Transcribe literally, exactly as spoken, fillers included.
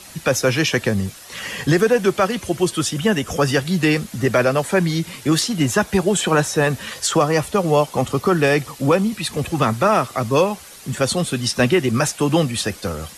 passagers chaque année. Les vedettes de Paris proposent aussi bien des croisières guidées, des balades en famille et aussi des apéros sur la Seine, soirées after work entre collègues ou amis puisqu'on trouve un bar à bord, une façon de se distinguer des mastodontes du secteur.